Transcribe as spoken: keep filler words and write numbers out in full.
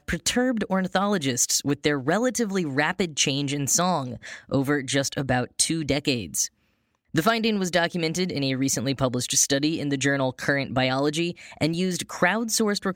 perturbed ornithologists with their relatively rapid change in song over just about two decades. The finding was documented in a recently published study in the journal Current Biology and used crowdsourced